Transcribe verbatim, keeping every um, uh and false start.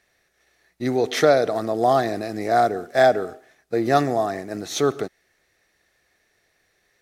You will tread on the lion and the adder, adder, the young lion and the serpent.